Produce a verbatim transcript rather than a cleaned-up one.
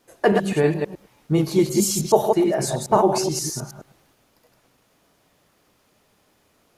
habituel, mais qui est ici porté à son paroxysme.